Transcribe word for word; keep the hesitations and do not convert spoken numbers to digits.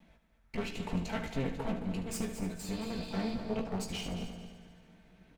Durch die Kontakte konnten gewisse Funktionen ein- oder ausgeschaltet werden.